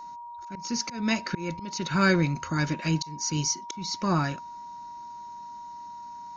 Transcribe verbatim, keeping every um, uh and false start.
Francisco Mecri admitted hiring private agencies to spy